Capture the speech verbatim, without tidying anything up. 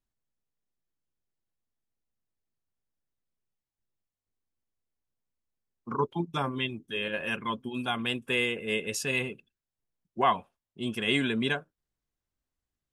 Rotundamente, eh, rotundamente, eh, ese, wow, increíble, mira.